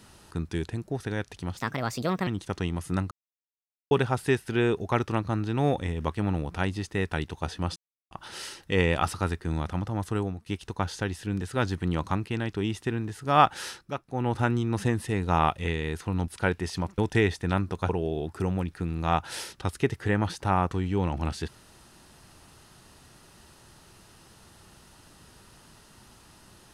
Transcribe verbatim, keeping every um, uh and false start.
君という転校生がやってきました。彼は修行のために来たと言います。なんかここで発生するオカルトな感じの、えー、化け物を退治してたりとかしました。えー、朝風くんはたまたまそれを目撃とかしたりするんですが、自分には関係ないと言い捨てるんですが、学校の担任の先生が、えー、その疲れてしまってを呈してなんとか黒森くんが助けてくれましたというようなお話です。